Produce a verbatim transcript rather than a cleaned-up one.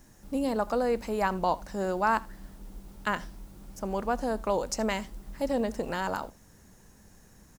นี่ไงเราก็เลยพยายามบอกเธอว่าอ่ะสมมุติว่าเธอโกรธใช่ไหมให้เธอนึกถึงหน้าเรา